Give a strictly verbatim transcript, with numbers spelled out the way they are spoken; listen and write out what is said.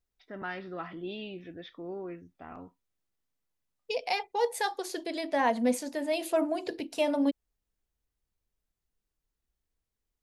Ser mais do ar livre, das coisas e tal. E é, pode ser uma possibilidade, mas se o desenho for muito pequeno,